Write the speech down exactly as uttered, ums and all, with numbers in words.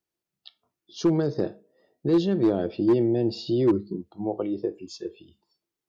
S umata, d ajabi ɣef yiman s yiwet n tmuɣli tafelsafit.